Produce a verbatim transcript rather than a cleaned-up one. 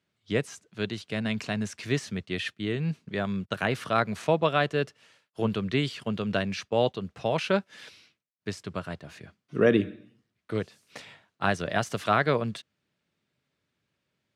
Jetzt würde ich gerne ein kleines Quiz mit dir spielen. Wir haben drei Fragen vorbereitet, rund um dich, rund um deinen Sport und Porsche. Bist du bereit dafür? Ready. Gut. Also, erste Frage und